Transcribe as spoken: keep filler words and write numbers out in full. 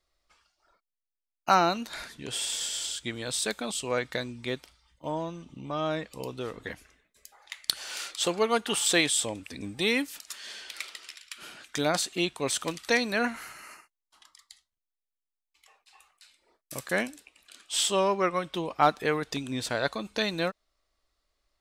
And just give me a second so I can get on my other. Okay, so we're going to say something. Div class equals container. Okay, so we're going to add everything inside a container.